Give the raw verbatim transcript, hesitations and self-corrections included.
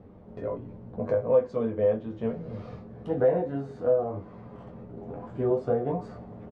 You know, you, okay. Like some of the advantages, Jimmy? Advantages, um, fuel savings.